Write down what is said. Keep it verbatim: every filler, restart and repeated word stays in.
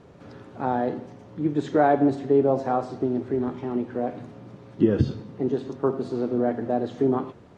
Uh, you've described Mister Daybell's house as being in Fremont County, correct? Yes. And just for purposes of the record, that is Fremont